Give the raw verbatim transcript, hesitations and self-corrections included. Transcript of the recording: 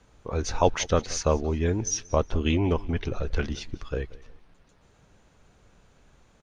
Als Hauptstadt Savoyens war Turin noch mittelalterlich geprägt.